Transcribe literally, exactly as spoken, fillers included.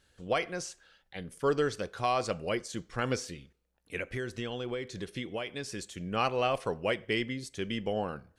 whiteness and furthers the cause of white supremacy. It appears the only way to defeat whiteness is to not allow for white babies to be born.